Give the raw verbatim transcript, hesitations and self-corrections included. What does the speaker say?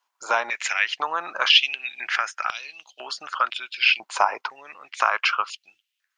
Seine Zeichnungen erschienen in fast allen großen französischen Zeitungen und Zeitschriften.